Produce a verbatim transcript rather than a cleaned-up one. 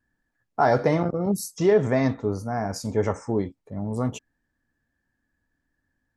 Ah, eu tenho uns de eventos, né? Assim que eu já fui. Tem uns antigos.